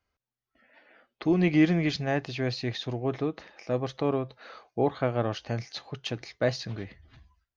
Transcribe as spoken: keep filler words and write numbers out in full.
Түүнийг ирнэ гэж найдаж байсан их сургуулиуд, лабораториуд уурхайгаар орж танилцах хүч чадал байсангүй.